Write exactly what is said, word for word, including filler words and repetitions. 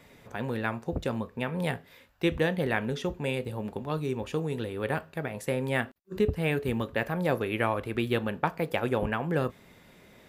khoảng mười lăm phút cho mực ngấm nha. Tiếp đến thì làm nước sốt me thì Hùng cũng có ghi một số nguyên liệu rồi đó, các bạn xem nha. Tiếp theo thì mực đã thấm gia vị rồi thì bây giờ mình bắt cái chảo dầu nóng lên.